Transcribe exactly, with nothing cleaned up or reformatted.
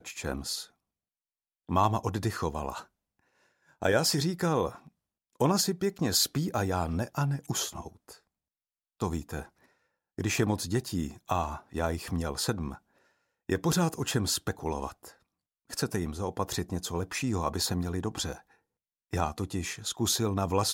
Čems. Máma oddychovala. A já si říkal, ona si pěkně spí a já ne a ne usnout. To víte, když je moc dětí a já jich měl sedm, je pořád o čem spekulovat. Chcete jim zaopatřit něco lepšího, aby se měli dobře. Já totiž zkusil na vlastní